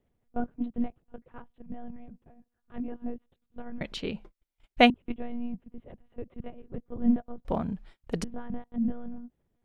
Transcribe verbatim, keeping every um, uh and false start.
Welcome to the next podcast of Mailing Rainbow. I'm your host, Lauren Ritchie. Thank you for joining me for this episode today with Belinda Osborne, the designer and milliner.